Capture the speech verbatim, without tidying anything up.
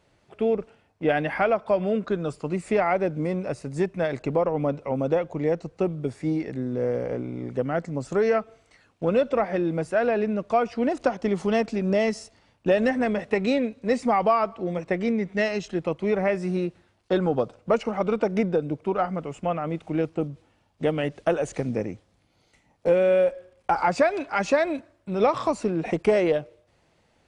دكتور يعني حلقة ممكن نستضيف فيها عدد من أساتذتنا الكبار عمداء كليات الطب في الجامعات المصرية، ونطرح المسألة للنقاش ونفتح تليفونات للناس، لأن احنا محتاجين نسمع بعض ومحتاجين نتناقش لتطوير هذه المبادرة. بشكر حضرتك جدا دكتور أحمد عثمان عميد كلية الطب جامعة الإسكندرية. أه عشان عشان نلخص الحكاية،